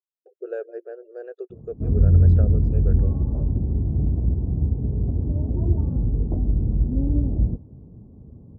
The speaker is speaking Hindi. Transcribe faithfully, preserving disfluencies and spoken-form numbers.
बुलाया भाई, मैंने मैंने तो तुमको अब नहीं बुलाना, मैं स्टारबक्स में बैठा हूँ।